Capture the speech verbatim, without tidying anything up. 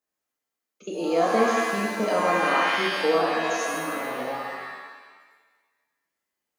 Die Erde spielte aber nach wie vor eine Siebenrolle.